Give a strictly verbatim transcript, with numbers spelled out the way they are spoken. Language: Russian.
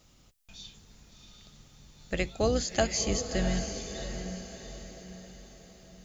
приколы с таксистами